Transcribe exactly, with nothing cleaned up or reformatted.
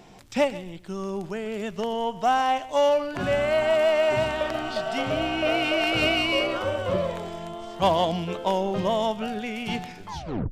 Take away the violins, dear, from a lovely